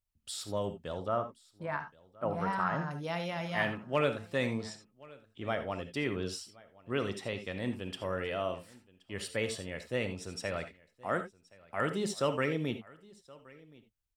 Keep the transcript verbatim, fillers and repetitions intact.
slow buildup yeah. over yeah. time. Yeah, yeah, yeah. And one of the things you might want to do is really take an inventory of your space and your things and say, like, are are these still bringing me